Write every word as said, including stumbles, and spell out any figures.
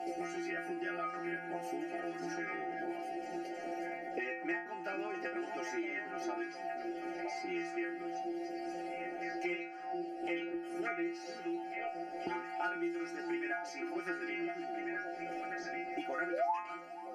No sé si hacen ya la consulta, no sé. Eh, me han contado, y te pregunto si lo sabes, si es cierto, que el jueves árbitros de primera, sin jueces de línea, y con árbitros de